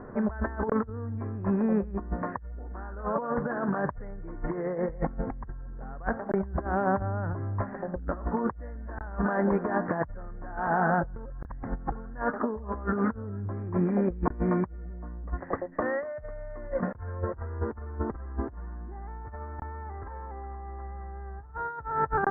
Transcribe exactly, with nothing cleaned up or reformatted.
imana bulungi mu malowooza amasengejje ng'abasinza n'okutenga amaanyi ga Katonda lunaku olulungi.